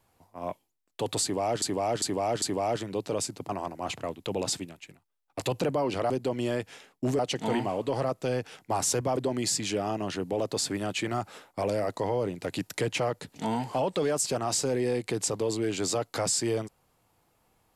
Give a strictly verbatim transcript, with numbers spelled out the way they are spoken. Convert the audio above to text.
A toto si váž, si váž, si váž, si vážim, doteraz si to... Áno, áno, máš pravdu, to bola sviňačina. A to treba už hrať vedomie, uváča, ktorý má odohraté, má sebavedomí si, že áno, že bola to sviňačina, ale ako hovorím, taký tkečak. Uh. A o to viac ťa na série, keď sa dozvieš, že Zach Kassian